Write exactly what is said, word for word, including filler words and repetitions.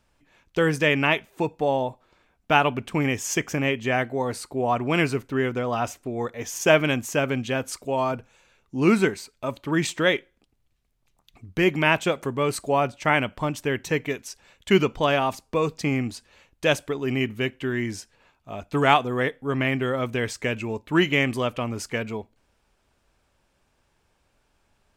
Thursday night football battle between a six and eight Jaguars squad, winners of three of their last four, a seven and seven Jets squad, losers of three straight. Big matchup for both squads trying to punch their tickets to the playoffs. Both teams desperately need victories uh, throughout the re- remainder of their schedule. Three games left on the schedule.